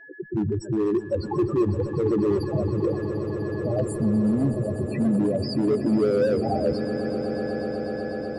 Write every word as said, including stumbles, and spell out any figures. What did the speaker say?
previously as quickly as possible. That's the unique opportunity I see that the U A A has.